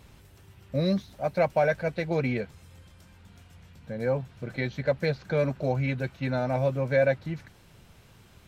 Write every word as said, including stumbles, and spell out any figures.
uns atrapalha a categoria. Entendeu? Porque eles ficam pescando corrida aqui na, na rodoviária aqui,